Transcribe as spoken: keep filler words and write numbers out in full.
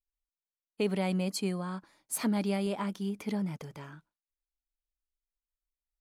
에브라임의 죄와 사마리아의 악이 드러나도다.